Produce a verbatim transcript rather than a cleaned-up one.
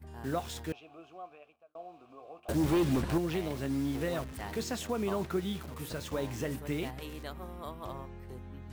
Lorsque j'ai besoin véritablement de me retrouver, de me plonger dans un univers, que ça soit mélancolique ou que ça soit exalté,